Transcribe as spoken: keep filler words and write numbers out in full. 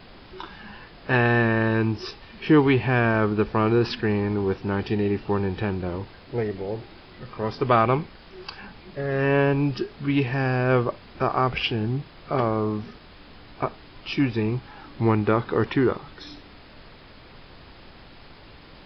And here we have the front of the screen with nineteen eighty-four Nintendo labeled across the bottom. And we have the option of uh, choosing one duck or two ducks.